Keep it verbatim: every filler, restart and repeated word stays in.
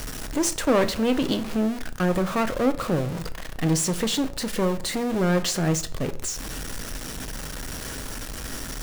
This torte may be eaten either hot or cold, and is sufficient to fill two large-sized plates.